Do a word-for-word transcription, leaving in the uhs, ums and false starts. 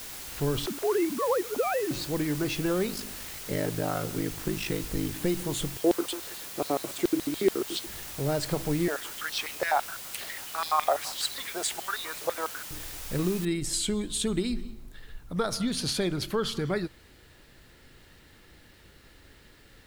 for supporting one of your missionaries, and uh, we appreciate the faithful support uh, through the years, the last couple of years. We appreciate that. Uh, our speaker this morning is Brother Eludi Sudi. I'm not used to saying his first name. I just